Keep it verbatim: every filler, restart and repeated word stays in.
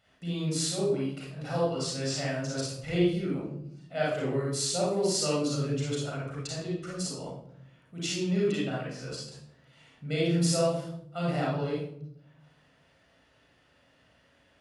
being so weak and helpless in his hands as to pay you, afterwards, several sums of interest on a pretended principal, which he knew did not exist, made himself, unhappily,